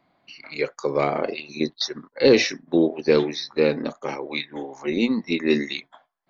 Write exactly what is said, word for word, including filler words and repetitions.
Yeqḍa, igezzem acebbub d awezlan aqehwi d ubrin d ilelli.